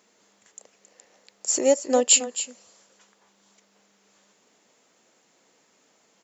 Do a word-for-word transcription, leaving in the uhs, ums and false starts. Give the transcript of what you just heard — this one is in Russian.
цвет ночи